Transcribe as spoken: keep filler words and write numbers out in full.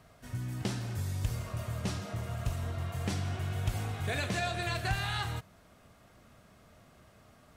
Quel